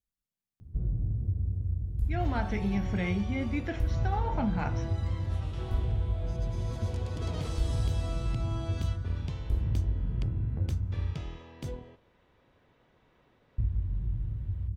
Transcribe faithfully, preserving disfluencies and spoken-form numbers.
Jo moatte ien freegje dy't er ferstân fan hat.